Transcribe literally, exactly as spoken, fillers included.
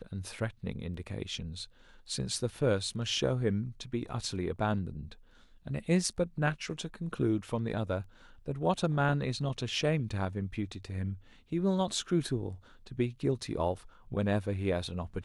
and threatening indications, since the first must show him to be utterly abandoned, and it is but natural to conclude from the other that what a man is not ashamed to have imputed to him, he will not scruple to be guilty of whenever he has an opportunity.